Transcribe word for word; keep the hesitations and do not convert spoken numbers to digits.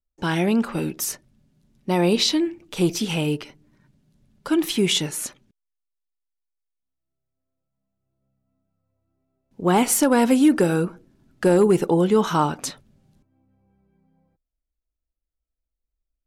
Inspiring quotes. Narration, Katie Haig. Confucius. Wheresoever you go, go with all your heart.